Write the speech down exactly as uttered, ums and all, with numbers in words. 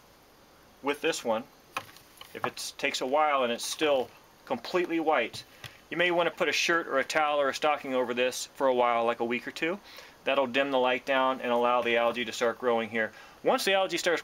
with this one, if it takes a while and it's still completely white, you may want to put a shirt or a towel or a stocking over this for a while, like a week or two. That'll dim the light down and allow the algae to start growing here. Once the algae starts